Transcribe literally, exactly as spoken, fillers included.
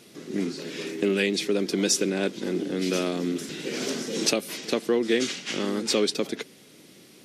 in lanes for them to miss the net, and, and um, tough, tough road game. Uh, it's always tough to.